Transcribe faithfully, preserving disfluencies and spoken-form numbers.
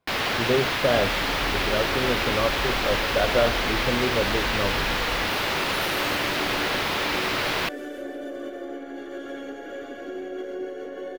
Today's Tash is writing a synopsis of Tata's recently published novel.